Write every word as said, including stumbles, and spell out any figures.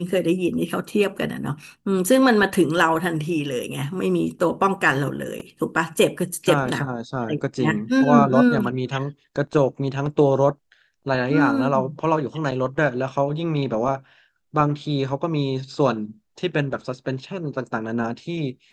เคยได้ยินที่เขาเทียบกันนะเนาะอืมซึ่งมันมาถึงเราทันทีเลยไงไม่มีตัวป้องกันเราเลยถูกปะเจ็บก็เจ็ใช่บหนักใช่ใช่อะไรอย่างก็จริงเงี้ยอืมเพราะว่ารอืมถเนี่ยมันมีทั้งกระจกมีทั้งตัวรถหลายอืๆอย่างแล้วเราเพมราะเราอยู่ข้างในรถด้วยแล้วเขายิ่งมีแบบว่าบางทีเขาก็มีส่วนที่เป็นแบบ suspension ต่างๆนานาที่